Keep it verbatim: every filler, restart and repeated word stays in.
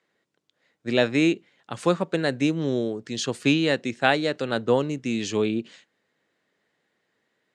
Δηλαδή, αφού έχω απέναντί μου την Σοφία, τη Θάλια, τον Αντώνη, τη Ζωή,